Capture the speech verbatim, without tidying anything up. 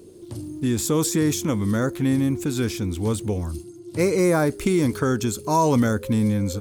The Association of American Indian Physicians was born. A A I P encourages all American Indians